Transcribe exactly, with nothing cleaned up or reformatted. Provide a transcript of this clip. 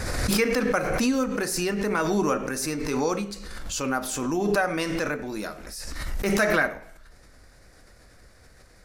Y gente, el partido del presidente Maduro al presidente Boric son absolutamente repudiables. Está claro.